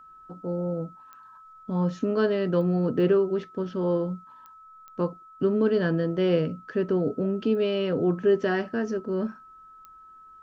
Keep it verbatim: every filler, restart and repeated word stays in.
하고 어, 중간에 너무 내려오고 싶어서 막 눈물이 났는데 그래도 온 김에 오르자 해가지고